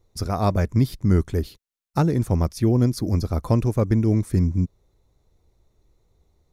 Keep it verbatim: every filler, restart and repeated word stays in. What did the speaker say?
unserer Arbeit nicht möglich. Alle Informationen zu unserer Kontoverbindung finden